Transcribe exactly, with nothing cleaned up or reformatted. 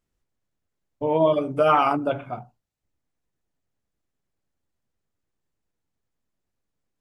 هو ده عندك حق.